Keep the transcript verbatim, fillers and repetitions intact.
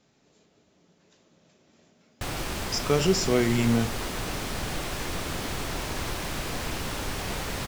скажи свое имя